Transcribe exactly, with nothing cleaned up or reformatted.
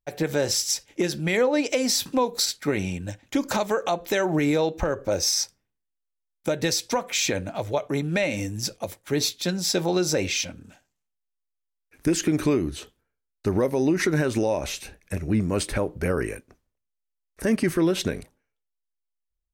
activists is merely a smokescreen to cover up their real purpose: the destruction of what remains of Christian civilization. This concludes, "The revolution has lost, and we must help bury it." Thank you for listening.